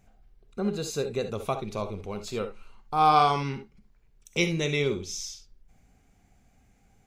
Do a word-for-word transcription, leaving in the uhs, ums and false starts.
let me just uh, get the fucking talking points here. Um, in the news.